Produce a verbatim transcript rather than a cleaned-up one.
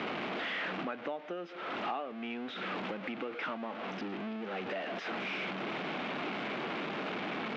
My daughters are amused when people come up to me like that.